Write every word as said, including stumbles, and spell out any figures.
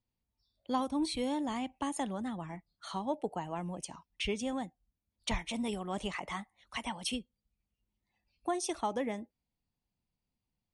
老同学来巴塞罗那玩，毫不拐弯抹角，直接问：这儿真的有裸体海滩？快带我去！关系好的人